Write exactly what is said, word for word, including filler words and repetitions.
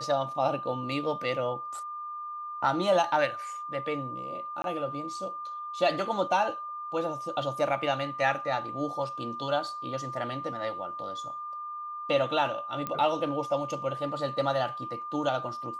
se va a enfadar conmigo, pero pff, a mí, el- a ver, pff, depende, ¿eh? Ahora que lo pienso. O sea, yo como tal, puedes aso- asociar rápidamente arte a dibujos, pinturas, y yo sinceramente me da igual todo eso. Pero claro, a mí algo que me gusta mucho, por ejemplo, es el tema de la arquitectura, la construcción.